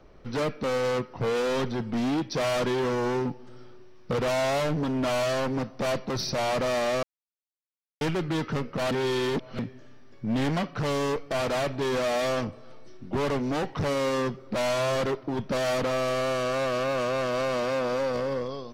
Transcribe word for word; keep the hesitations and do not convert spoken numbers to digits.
जप खोज विचार्यो राम नाम तत सारा दिल बिख करे निमख आराध्या गुरमुख पार उतारा।